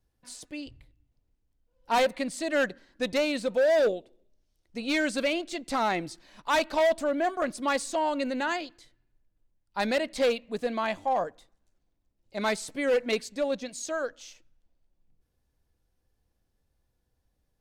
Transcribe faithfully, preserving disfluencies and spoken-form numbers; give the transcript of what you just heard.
speak. I have considered the days of old, the years of ancient times. I call to remembrance my song in the night. I meditate within my heart, and my spirit makes diligent search.